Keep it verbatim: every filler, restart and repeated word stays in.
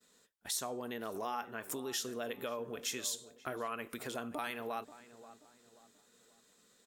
I saw one in a lot and I foolishly let it go, which is ironic because I'm buying a lot.